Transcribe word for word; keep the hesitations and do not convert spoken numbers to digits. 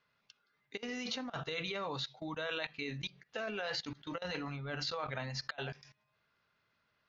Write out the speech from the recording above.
Es dicha materia oscura la que dicta la estructura del universo a gran escala.